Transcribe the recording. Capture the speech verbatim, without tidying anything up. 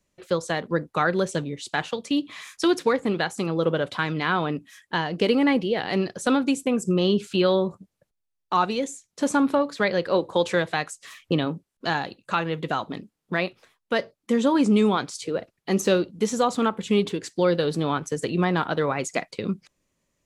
Phil said, regardless of your specialty. So it's worth investing a little bit of time now and uh, getting an idea. And some of these things may feel obvious to some folks, right? Like, oh, culture affects, you know, uh, cognitive development, right? But there's always nuance to it. And so this is also an opportunity to explore those nuances that you might not otherwise get to.